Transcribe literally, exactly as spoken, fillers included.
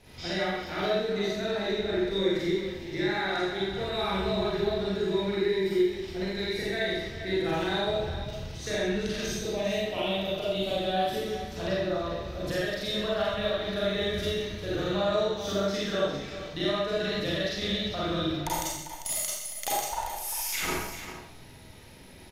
અને આ તો નેશનલ હાઈવે પર તો હોય છે જ્યાં પિત્તોનો આમનો વધુ બંધ જોવા મળી રહ્યું છે અને કહી શકાય કે ગાનાઓ શહેરનું ચુસ્તપણે પાણી કરતા દેખાઈ રહ્યા છે અને જેટ સ્ટીલ પર આપણે અપીલ કરી રહ્યું છે કે ઘરમાં રહો, સુરક્ષિત રહો. દેવાંતર જેટ સ્ટીલ અરવલ્લી.